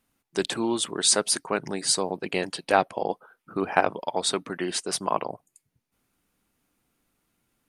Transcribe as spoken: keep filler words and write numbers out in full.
The tools were subsequently sold again to Dapol, who have also produced this model.